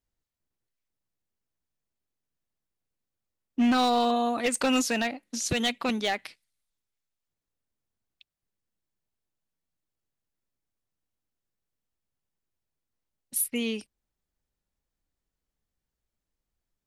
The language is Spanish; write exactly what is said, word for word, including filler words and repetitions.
No, es cuando suena, sueña con Jack. Sí,